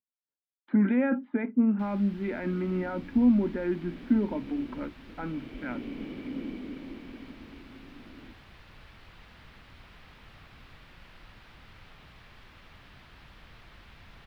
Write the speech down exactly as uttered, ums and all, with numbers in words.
Zu Lehrzwecken haben sie ein Miniaturmodell des Führerbunkers angefertigt.